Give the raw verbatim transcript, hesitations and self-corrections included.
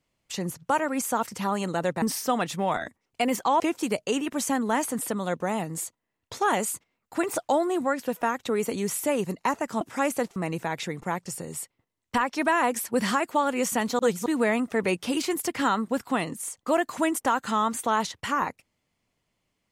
buttery soft Italian leather bags, and so much more. And is all fifty to eighty percent less than similar brands. Plus, Quince only works with factories that use safe and ethical price-set manufacturing practices. Pack your bags with high-quality essentials you'll be wearing for vacations to come with Quince. Go to quince dot com slash pack